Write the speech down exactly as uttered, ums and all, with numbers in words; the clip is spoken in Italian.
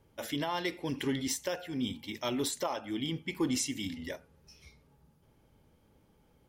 La finale contro gli Stati Uniti allo Stadio Olimpico di Siviglia.